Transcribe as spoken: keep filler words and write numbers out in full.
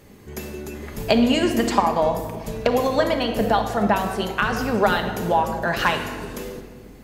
and use the toggle, it will eliminate the belt from bouncing as you run, walk, or hike.